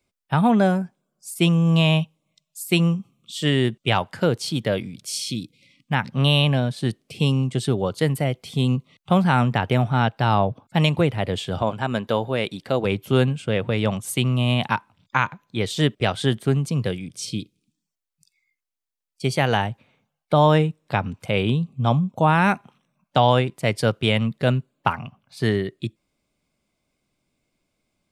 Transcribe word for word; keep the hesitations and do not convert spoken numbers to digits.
然后呢，心耶，心是表客气的语气，那耶呢是听，就是我正在听。通常打电话到饭店柜台的时候，他们都会以客为尊，所以会用心耶啊啊，也是表示尊敬的语氣。接下來 tôi cảm thấy nóng quá， tôi 在這邊跟綁是一